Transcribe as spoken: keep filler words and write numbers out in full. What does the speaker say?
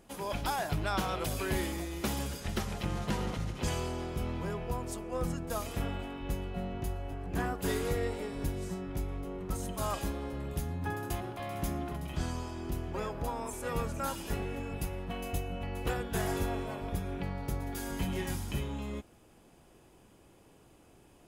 for I am not afraid. Where once was a dark, now there's a spark. Where once there was nothing, but now you give me.